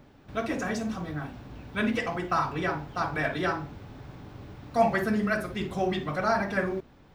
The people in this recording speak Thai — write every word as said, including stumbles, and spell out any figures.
แล้วแกจะให้ฉันทำยังไงแล้วนี่แกเอาไปตากหรือยังตากแดดหรือยังกล่องไปรษณีย์มันอาจจะติดโควิดมาก็ได้นะแกรู้